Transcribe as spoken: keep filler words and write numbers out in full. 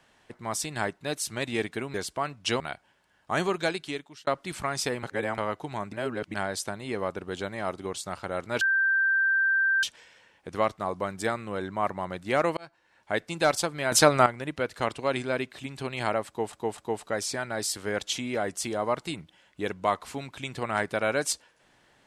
Այդ մասին հայտնեց մեր երկրում դեսպան Ջոնը։ Այն, որ գալիք երկուշաբթի Ֆրանսիայի Մակարյան քաղաքում հանդիպել Հայաստանի եւ Ադրբեջանի արտգործնախարարներ Էդվարդ Նալբանդյանն ու Էլմար Մամեդյարովը, հայտնի դարձավ Միացյալ Նահանգների պետքարտուղար Հիլարի Քլինթոնի հարավկովկովկովկասյան այս վերջի այցի ավարտին, երբ Բաքվում Քլինթոնը հայտարարեց,